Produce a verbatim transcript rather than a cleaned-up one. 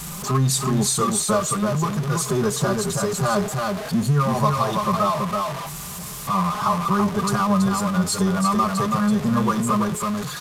three screens so stuff. So you look at the state of Texas, they've had, you hear all the hype about, about uh, how great the talent is in that state, and I'm not taking anything away from it.